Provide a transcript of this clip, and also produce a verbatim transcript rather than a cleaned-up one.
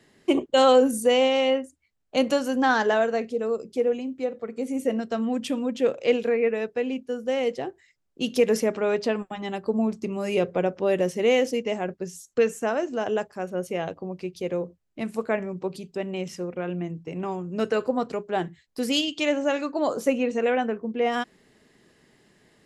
Entonces, entonces nada, la verdad quiero, quiero limpiar porque sí se nota mucho, mucho el reguero de pelitos de ella y quiero sí aprovechar mañana como último día para poder hacer eso y dejar pues, pues, sabes, la, la casa aseada, como que quiero enfocarme un poquito en eso realmente. No, no tengo como otro plan. ¿Tú sí quieres hacer algo como seguir celebrando el cumpleaños?